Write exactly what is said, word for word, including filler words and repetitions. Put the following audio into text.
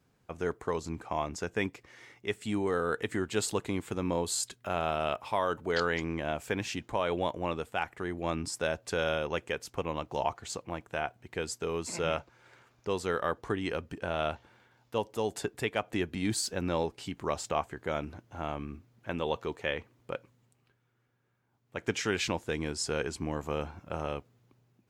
have their pros and cons. I think if you were if you were just looking for the most uh, hard-wearing uh, finish, you'd probably want one of the factory ones that uh, like gets put on a Glock or something like that, because those uh, those are, are pretty uh, they'll they'll t- take up the abuse and they'll keep rust off your gun, um, and they'll look okay. But like the traditional thing is uh, is more of a, a